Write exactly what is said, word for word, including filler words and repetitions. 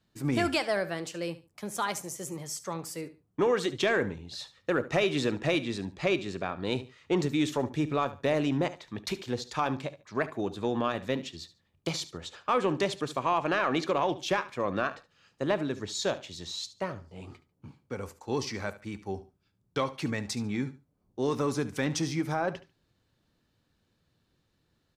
Me. He'll get there eventually. Conciseness isn't his strong suit. Nor is it Jeremy's. There are pages and pages and pages about me. Interviews from people I've barely met. Meticulous time-kept records of all my adventures. Desperous. I was on Desperous for half an hour and he's got a whole chapter on that. The level of research is astounding. But of course you have people documenting you. All those adventures you've had.